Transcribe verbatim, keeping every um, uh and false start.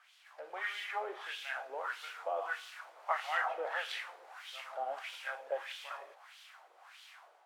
And we rejoice in that, Lord. But Father, our hearts are heavy sometimes, and that takes place.